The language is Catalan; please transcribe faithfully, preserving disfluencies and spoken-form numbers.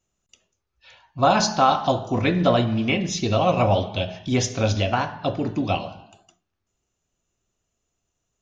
Va estar al corrent de la imminència de la revolta i es traslladà a Portugal.